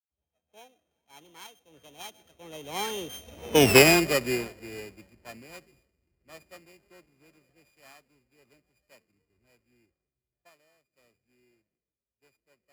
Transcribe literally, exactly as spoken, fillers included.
Animais, com genética, com leilões, com venda de, de, de equipamentos, mas também todos eles recheados de eventos técnicos, né, de palestras, de despertar.